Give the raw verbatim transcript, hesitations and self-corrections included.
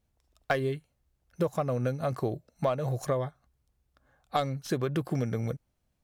आयै, दखानाव नों आंखौ मानो हख्रावा? आं जोबोद दुखु मोनदोंमोन।